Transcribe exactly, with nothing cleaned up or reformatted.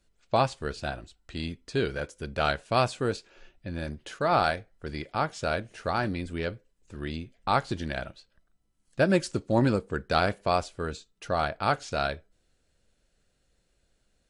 phosphorus atoms, P two. That's the diphosphorus. And then tri, for the oxide, tri means we have three oxygen atoms. That makes the formula for diphosphorus trioxide